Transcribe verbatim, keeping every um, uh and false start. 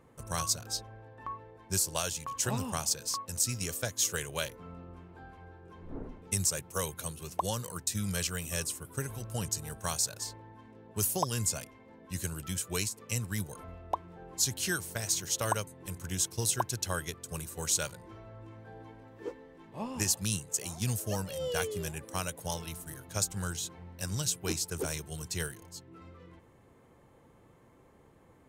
the process. This allows you to trim oh. the process and see the effects straight away. Insight Pro comes with one or two measuring heads for critical points in your process. With full Insight, you can reduce waste and rework, secure faster startup, and produce closer to target twenty-four seven. Oh. This means a uniform and documented product quality for your customers and less waste of valuable materials.